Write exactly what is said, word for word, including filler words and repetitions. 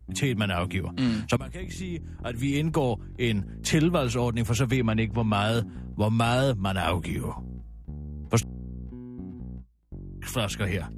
man afgiver. Mm. Så man kan ikke sige, at vi indgår en tilvalgsordning, for så ved man ikke, hvor meget, hvor meget man afgiver. Forstår flasker her.